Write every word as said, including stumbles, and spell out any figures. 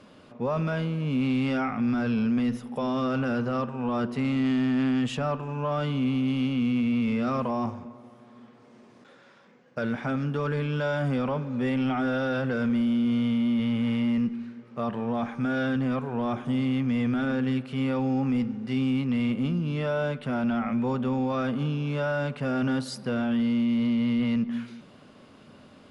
ومن يعمل مثقال ذرة شرا يره. الحمد لله رب العالمين الرحمن الرحيم مالك يوم الدين إياك نعبد وإياك نستعين